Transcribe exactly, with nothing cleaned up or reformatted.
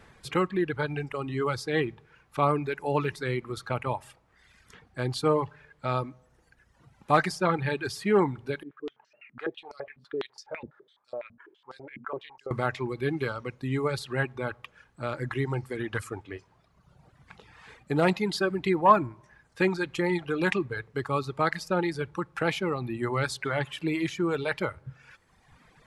It's totally dependent on U S aid, found that all its aid was cut off. And so um, Pakistan had assumed that it would get United States help uh, when it got into a battle with India, but the U S read that uh, agreement very differently. In nineteen seventy-one, things had changed a little bit because the Pakistanis had put pressure on the U S to actually issue a letter